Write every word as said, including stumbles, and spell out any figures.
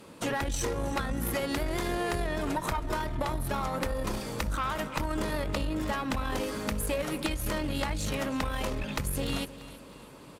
Juray shu manzili muhabbat bozori, har kuni indamay, sevgisini yashirmay.